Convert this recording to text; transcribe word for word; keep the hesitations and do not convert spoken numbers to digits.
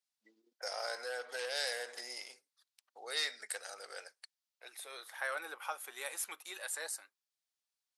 على بالي. هو ايه اللي كان على بالك؟ الس- الحيوان اللي بحرف الياء اسمه تقيل اساسا.